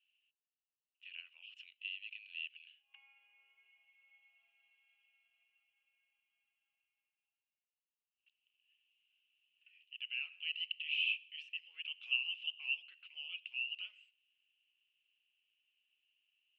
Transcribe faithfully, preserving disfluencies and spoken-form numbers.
Dir erwacht zum ewigen Leben. In der Bergpredigt ist uns immer wieder klar vor Augen gemalt worden,